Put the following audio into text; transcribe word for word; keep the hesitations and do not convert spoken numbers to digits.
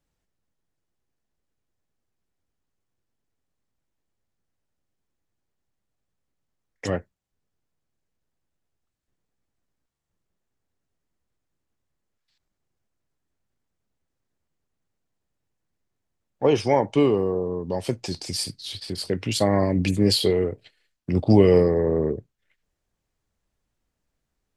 Ouais. Ouais, je vois un peu. Euh, bah, en fait, t'es- t'es- c'est- ce serait plus un business, euh, du coup, euh,